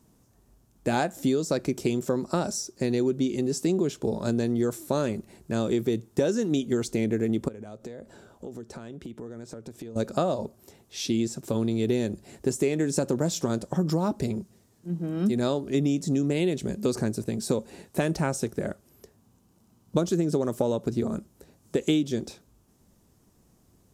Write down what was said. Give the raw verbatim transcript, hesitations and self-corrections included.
that feels like it came from us and it would be indistinguishable, and then you're fine. Now, if it doesn't meet your standard and you put it out there, over time, people are going to start to feel like, oh, she's phoning it in. The standards at the restaurant are dropping. Mm-hmm. You know, it needs new management, those kinds of things. So fantastic there. Bunch of things I want to follow up with you on. The agent.